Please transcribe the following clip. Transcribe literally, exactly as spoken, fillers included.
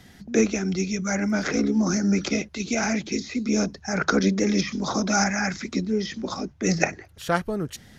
بگم دیگه. برای من خیلی مهمه که دیگه هر کسی بیاد هر کاری دلش میخواد و هر حرفی که دلش میخواد بزنه. شهبانو